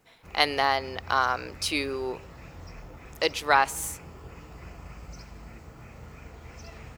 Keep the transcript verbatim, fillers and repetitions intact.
and then um, to address